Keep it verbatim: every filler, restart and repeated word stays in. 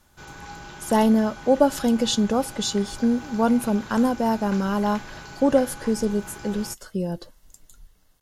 Seine "Oberfränkischen Dorfgeschichten" wurden vom Annaberger Maler Rudolf Köselitz illustriert.